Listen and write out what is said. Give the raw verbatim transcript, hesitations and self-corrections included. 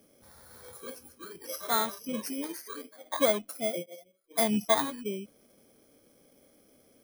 sausages, croquettes, and barbie.